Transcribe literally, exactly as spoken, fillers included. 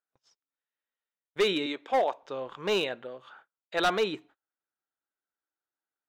Vi är ju pater, meder, elamit.